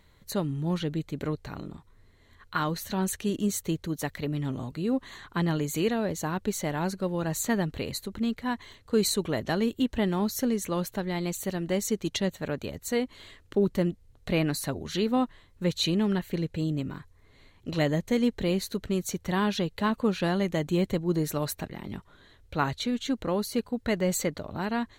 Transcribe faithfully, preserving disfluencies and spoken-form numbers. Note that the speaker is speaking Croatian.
co može biti brutalno. Australski institut za kriminologiju analizirao je zapise razgovora sedam prijestupnika koji su gledali i prenosili zlostavljanje sedamdeset četiri djece putem prenosa uživo, većinom na Filipinima. Gledatelji prijestupnici traže kako žele da dijete bude zlostavljano, plaćajući u prosjeku pedeset dolara